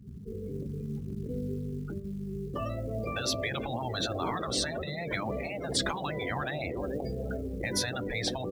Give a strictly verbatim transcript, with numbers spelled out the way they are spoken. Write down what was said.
This beautiful home is in the heart of San Diego, and it's calling your name. It's in a peaceful